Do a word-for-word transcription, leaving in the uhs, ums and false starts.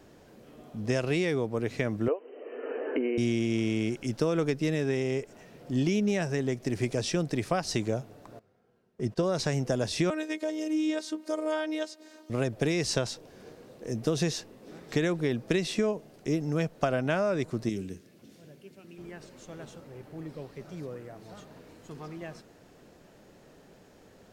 de riego, por ejemplo, y, y todo lo que tiene de líneas de electrificación trifásica, y todas esas instalaciones de cañerías subterráneas, represas. Entonces, creo que el precio eh, no es para nada discutible. Bueno, ¿qué familias son las de público objetivo, digamos? ¿Son familias